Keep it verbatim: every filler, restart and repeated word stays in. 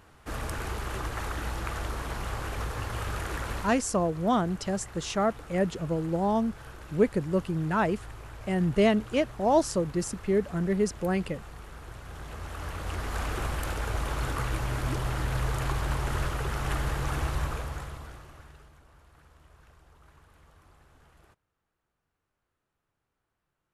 I saw one test the sharp edge of a long, wicked-looking knife, and then it also disappeared under his blanket.